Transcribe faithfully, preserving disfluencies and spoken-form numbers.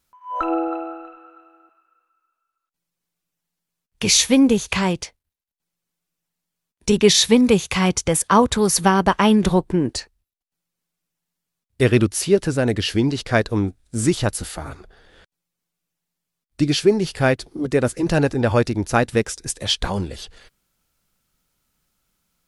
Geschwindigkeit. Die Geschwindigkeit des Autos war beeindruckend. Er reduzierte seine Geschwindigkeit, um sicher zu fahren. Die Geschwindigkeit, mit der das Internet in der heutigen Zeit wächst, ist erstaunlich.